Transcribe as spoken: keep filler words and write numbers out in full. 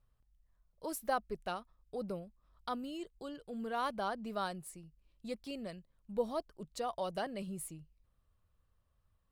ਉਸ ਦਾ ਪਿਤਾ ਉਦੋਂ ਅਮੀਰ ਉਲ ਉਮਰਾ ਦਾ ਦੀਵਾਨ ਸੀ, ਯਕੀਨਨ ਬਹੁਤ ਉੱਚਾ ਅਹੁਦਾ ਨਹੀਂ ਸੀ।